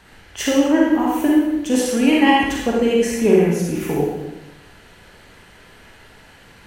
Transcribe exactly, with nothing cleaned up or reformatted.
Children often just reenact what they experienced before.